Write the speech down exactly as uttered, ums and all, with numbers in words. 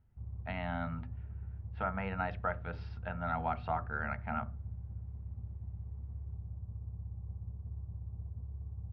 And so I made a nice breakfast, and then I watched soccer, and I kind of